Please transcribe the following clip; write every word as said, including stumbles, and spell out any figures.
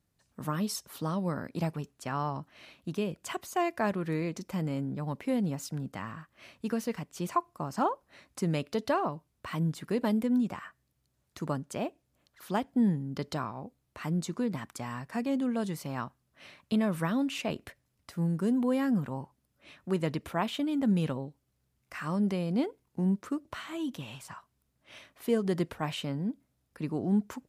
rice flour이라고 했죠. 이게 찹쌀가루를 뜻하는 영어 표현이었습니다. 이것을 같이 섞어서 to make the dough, 반죽을 만듭니다. 두 번째, flatten the dough, 반죽을 납작하게 눌러주세요. In a round shape, 둥근 모양으로. With a depression in the middle, 가운데에는 움푹 파이게 해서. Fill the depression, 그리고 움푹